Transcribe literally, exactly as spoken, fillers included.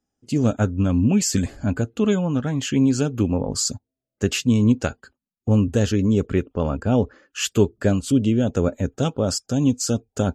посетила одна мысль, о которой он раньше не задумывался. Точнее, не так. Он даже не предполагал, что к концу девятого этапа останется так